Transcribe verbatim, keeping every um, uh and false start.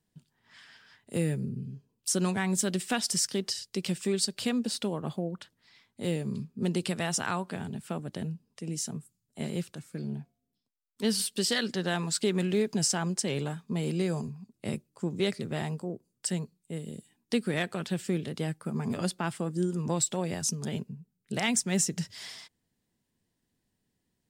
Øhm, så nogle gange så er det første skridt, det kan føles så kæmpestort og hårdt, øhm, men det kan være så afgørende for, hvordan det ligesom er efterfølgende. Jeg synes specielt det der måske med løbende samtaler med eleven, jeg kunne virkelig være en god ting. Øh, det kunne jeg godt have følt, at jeg kunne. Man kan også bare få at vide, hvor står jeg sådan rent læringsmæssigt.